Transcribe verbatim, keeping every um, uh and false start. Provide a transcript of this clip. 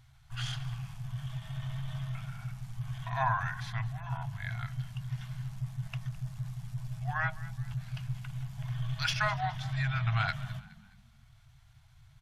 Alright, so where are we at? We're at... Let's drive on to the end of the map.